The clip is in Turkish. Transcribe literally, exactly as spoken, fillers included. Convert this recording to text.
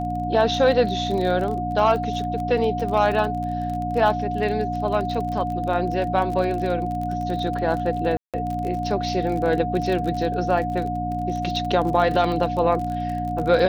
Ya şöyle düşünüyorum. Daha küçüklükten itibaren kıyafetlerimiz falan çok tatlı bence. Ben bayılıyorum kız çocuğu kıyafetlerine. E, Çok şirin böyle bıcır bıcır. Özellikle biz küçükken bayramda falan böyle